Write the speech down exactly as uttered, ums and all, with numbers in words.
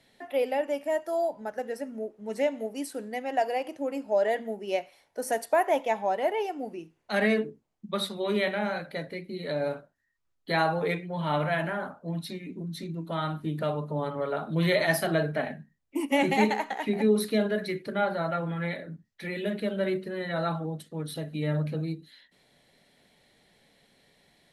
Trailer देखा है तो मतलब जैसे मु, मुझे मूवी सुनने में लग रहा है कि थोड़ी हॉरर मूवी है। तो सच बात है क्या, हॉरर है ये मूवी? अरे बस वही है ना, कहते हैं कि अ, क्या वो एक मुहावरा है ना, ऊंची ऊंची दुकान फीका पकवान वाला, मुझे ऐसा लगता है। क्योंकि क्योंकि उसके अंदर जितना ज्यादा उन्होंने ट्रेलर के अंदर इतने ज्यादा होच पोच सा किया है, मतलब कि